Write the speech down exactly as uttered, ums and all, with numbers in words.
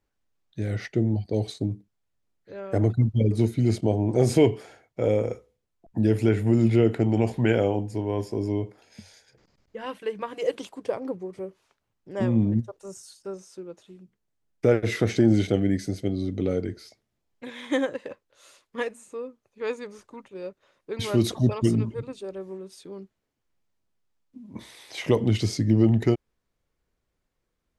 Ja, stimmt, macht auch Sinn. Ja, Ja. man könnte halt so vieles machen. Also, äh, ja, vielleicht Villager könnte noch mehr und sowas. Also, Ja, vielleicht machen die endlich gute Angebote. Naja, wobei, ich hm, glaube, das ist, das ist zu übertrieben. vielleicht verstehen sie sich dann wenigstens, wenn du sie beleidigst. Ja. Meinst du? Ich weiß nicht, ob es gut wäre. Ich würde Irgendwann es kommt da gut noch so eine finden. Villager-Revolution. Ich glaube nicht, dass sie gewinnen können.